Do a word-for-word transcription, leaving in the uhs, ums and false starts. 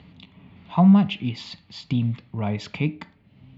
How much is Steamed Rice Cake?